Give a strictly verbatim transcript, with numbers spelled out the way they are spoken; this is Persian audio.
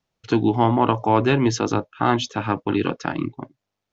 گفتگوها ما را قادر می‌سازد پنج تحولی را تعیین کنیم.